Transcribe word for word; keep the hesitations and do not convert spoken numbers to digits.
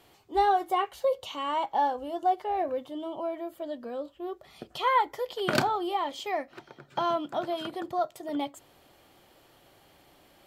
No, it's actually Kat. Uh, we would like our original order for the girls group. Kat, Cookie. Oh, yeah, sure. Um, okay, you can pull up to the next